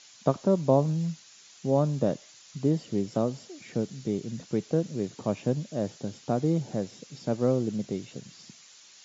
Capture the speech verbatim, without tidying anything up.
Doctor Baum warned that these results should be interpreted with caution as the study has several limitations.